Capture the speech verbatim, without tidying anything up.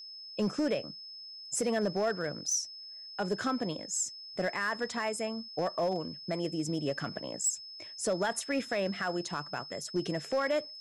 including sitting on the boardrooms of the companies that are advertising or own many of these media companies. So let's reframe how we talk about this. We can afford it.